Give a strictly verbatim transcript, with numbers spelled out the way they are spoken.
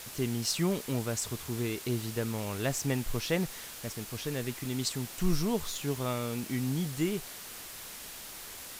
émission. On va se retrouver évidemment la semaine prochaine. La semaine prochaine avec une émission toujours sur un, une idée